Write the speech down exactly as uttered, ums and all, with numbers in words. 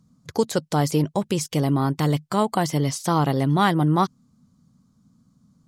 kutsuttaisiin opiskelemaan tälle kaukaiselle saarelle maailman ma-